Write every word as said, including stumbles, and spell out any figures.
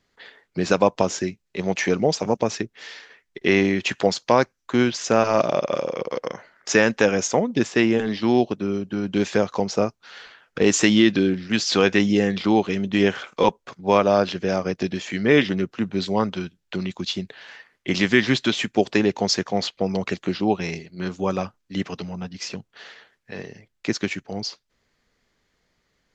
Mais ça va passer. Éventuellement, ça va passer. Et tu penses pas que ça, euh, c'est intéressant d'essayer un jour de, de, de faire comme ça? Essayer de juste se réveiller un jour et me dire, hop, voilà, je vais arrêter de fumer, je n'ai plus besoin de, de nicotine. Et je vais juste supporter les conséquences pendant quelques jours et me voilà libre de mon addiction. Et Qu'est-ce que tu penses?